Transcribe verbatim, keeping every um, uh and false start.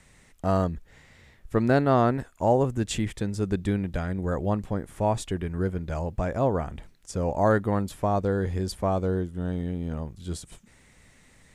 Um, from then on, all of the chieftains of the Dunedain were at one point fostered in Rivendell by Elrond. So Aragorn's father, his father, you know, just